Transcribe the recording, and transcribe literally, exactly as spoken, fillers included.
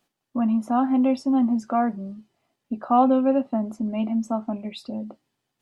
When he saw Henderson and his garden, he called over the fence and made himself understood.